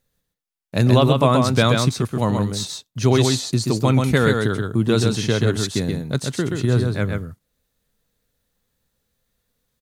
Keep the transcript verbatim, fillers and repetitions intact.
And Lovabond's bouncy performance, Joyce is the one character who doesn't shed her skin. That's true, she doesn't ever.